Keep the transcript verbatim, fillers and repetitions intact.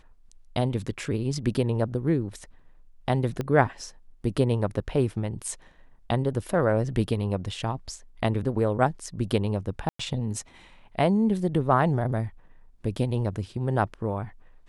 End of the trees, beginning of the roofs. End of the grass, beginning of the pavements. End of the furrows, beginning of the shops. End of the wheel ruts, beginning of the passions. End of the divine murmur, beginning of the human uproar.